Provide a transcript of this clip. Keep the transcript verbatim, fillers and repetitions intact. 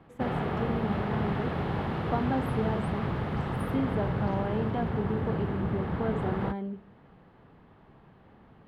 kwamba siasa si za kawaida kuliko ilivyokuwa zamani.